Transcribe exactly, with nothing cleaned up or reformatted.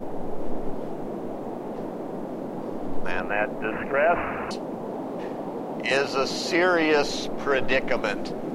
And that distress is a serious predicament.